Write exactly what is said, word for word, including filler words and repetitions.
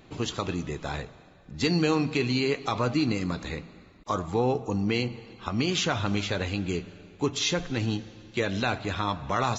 खुशखबरी देता है, जिनमें उनके लिए अबदी नेमत है और वो उनमें हमेशा हमेशा रहेंगे। कुछ शक नहीं कि अल्लाह के यहां बड़ा